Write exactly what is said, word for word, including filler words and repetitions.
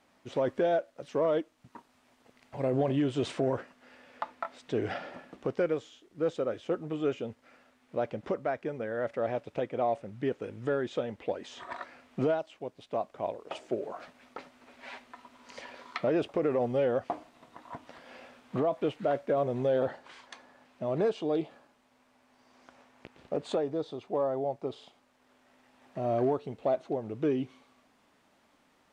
Just like that. That's right. What I want to use this for is to put that as, this at a certain position that I can put back in there after I have to take it off and be at the very same place. That's what the stop collar is for. I just put it on there, drop this back down in there. Now initially, let's say this is where I want this uh, working platform to be.